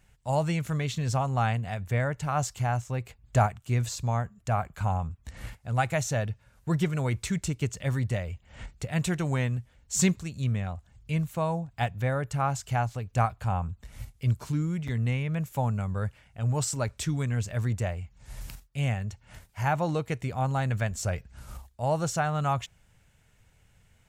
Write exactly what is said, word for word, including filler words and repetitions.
All the information is online at veritas catholic dot give smart dot com. And like I said, we're giving away two tickets every day. To enter to win, simply email info at veritas catholic dot com. Include your name and phone number, and we'll select two winners every day. And have a look at the online event site. All the silent auctions